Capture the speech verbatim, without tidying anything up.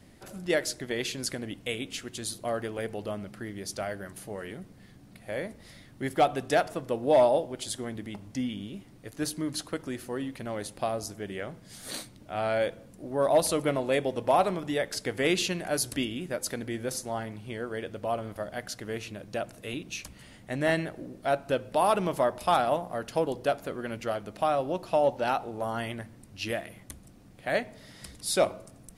The excavation is going to be h, which is already labeled on the previous diagram for you. Okay. We've got the depth of the wall, which is going to be d. If this moves quickly for you, you can always pause the video. Uh, we're also going to label the bottom of the excavation as b. That's going to be this line here, right at the bottom of our excavation at depth h. And then at the bottom of our pile, our total depth that we're going to drive the pile, we'll call that line j. Okay? So